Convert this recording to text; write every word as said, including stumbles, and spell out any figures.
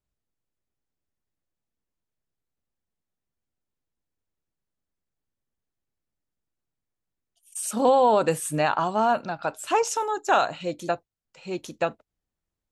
そうですね。合わ、なんか最初のうちは平気だ、平気だっ